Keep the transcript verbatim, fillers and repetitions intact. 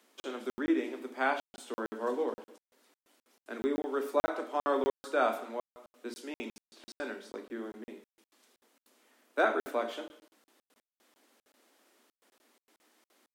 of the reading of the Passion story of our Lord. And we will reflect upon our Lord's death and what this means to sinners like you and me. That reflection